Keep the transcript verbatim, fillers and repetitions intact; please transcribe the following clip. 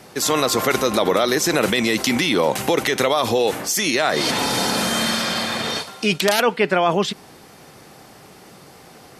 Son las ofertas laborales en Armenia y Quindío, porque trabajo sí hay. Y claro que trabajo sí